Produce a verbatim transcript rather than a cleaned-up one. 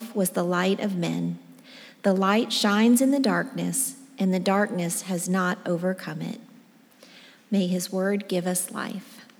was the light of men. The light shines in the darkness, and the darkness has not overcome it. May his word give us life.